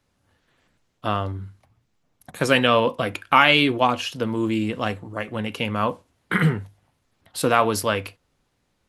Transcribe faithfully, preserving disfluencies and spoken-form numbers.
Um, because I know like I watched the movie like right when it came out. So that was like